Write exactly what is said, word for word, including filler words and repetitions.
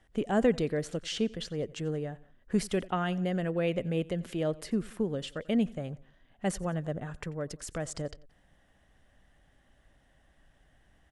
The other diggers looked sheepishly at Julia, who stood eyeing them in a way that made them feel too foolish for anything, as one of them afterwards expressed it.